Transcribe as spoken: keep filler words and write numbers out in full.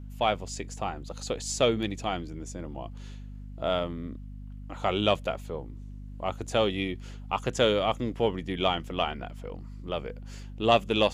five or six times. Like I saw it so many times in the cinema. Um, like I love that film. I could tell you, I could tell you, I can probably do line for line that film. Love it. Love the Lost